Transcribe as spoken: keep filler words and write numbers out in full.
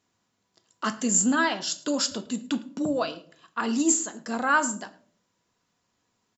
А ты знаешь то что ты тупой алиса гораздо